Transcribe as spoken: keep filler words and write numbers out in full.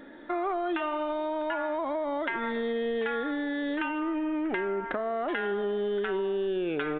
可以